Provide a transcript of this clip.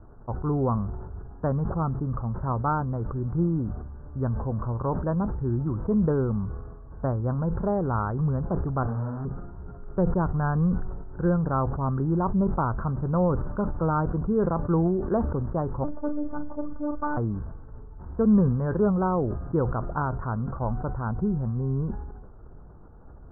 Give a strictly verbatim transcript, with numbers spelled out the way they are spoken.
ออกลวงแต่ในความจริงของชาวบ้านในพื้นที่ยังคงเคารพและนับถืออยู่เช่นเดิมแต่ยังไม่แพร่หลายเหมือนปัจจุบันนี้แต่จากนั้นเรื่องราวความลี้ลับในป่าคำชะโนดก็กลายเป็นที่รับรู้และสนใจของคนในสังคมทั่วไปจนหนึ่งในเรื่องเล่าเกี่ยวกับอาถรรพ์ของสถานที่แห่งนี้